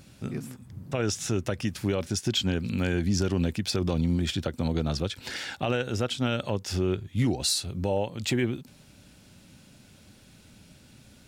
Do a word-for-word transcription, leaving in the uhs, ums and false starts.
jest. To jest taki twój artystyczny wizerunek i pseudonim, jeśli tak to mogę nazwać. Ale zacznę od Juos, bo ciebie